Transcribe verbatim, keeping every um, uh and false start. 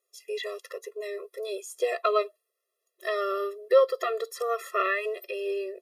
zvířátka, teď nevím úplně jistě, ale uh, bylo to tam docela fajn, i